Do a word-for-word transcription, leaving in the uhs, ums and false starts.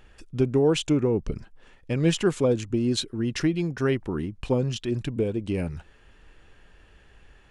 The door stood open, and Mister Fledgeby's retreating drapery plunged into bed again.